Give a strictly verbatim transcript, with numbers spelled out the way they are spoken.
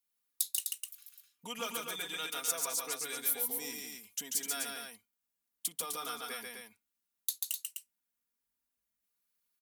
Goodluck Ebele Jonathan served as president for May twenty-ninth, two thousand ten.